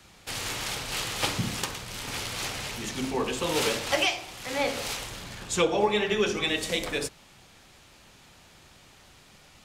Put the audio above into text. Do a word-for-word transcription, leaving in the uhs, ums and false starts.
You scoot forward just a little bit. Okay, I'm in. So what we're going to do is we're going to take this